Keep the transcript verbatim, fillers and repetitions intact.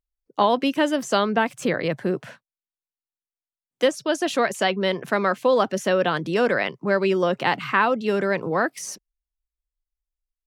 all because of some bacteria poop. This was a short segment from our full episode on deodorant, where we look at how deodorant works